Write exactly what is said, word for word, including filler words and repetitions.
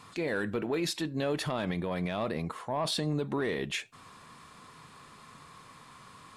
scared, but wasted no time in going out and crossing the bridge.